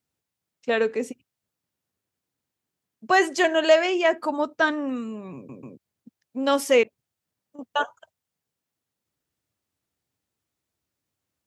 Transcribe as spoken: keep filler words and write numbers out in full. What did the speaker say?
Claro que sí. Pues yo no le veía como tan, no sé, tan-